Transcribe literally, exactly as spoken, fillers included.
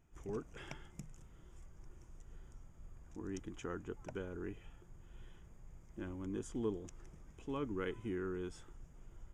port where you can charge up the battery. Now when this little plug right here is